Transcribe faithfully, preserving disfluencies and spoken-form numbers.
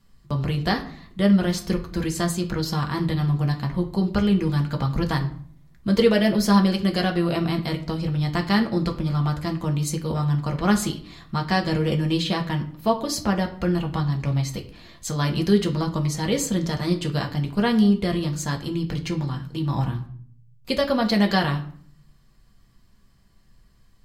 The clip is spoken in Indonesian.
pemerintah dan merestrukturisasi perusahaan dengan menggunakan hukum perlindungan kebangkrutan. Menteri Badan Usaha Milik Negara B U M N Erick Thohir menyatakan untuk menyelamatkan kondisi keuangan korporasi, maka Garuda Indonesia akan fokus pada penerbangan domestik. Selain itu, jumlah komisaris rencananya juga akan dikurangi dari yang saat ini berjumlah lima orang. Kita ke mancanegara.